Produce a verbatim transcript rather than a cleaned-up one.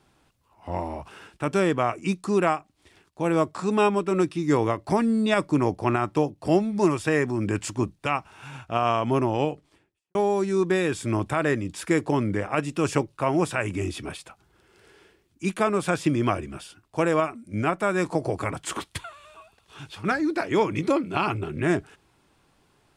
はあ、例えばイクラ、これは熊本の企業がこんにゃくの粉と昆布の成分で作ったあものを醤油ベースのタレに漬け込んで味と食感を再現しました。イカの刺身もあります。これはナタデココから作ったそない言うたらよう似とんな、あんなんね。